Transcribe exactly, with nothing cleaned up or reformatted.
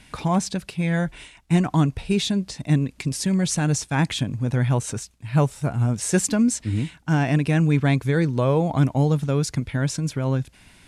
cost of care, and on patient and consumer satisfaction with our health health uh, systems. Mm-hmm. Uh, and again, we rank very low on all of those comparisons relative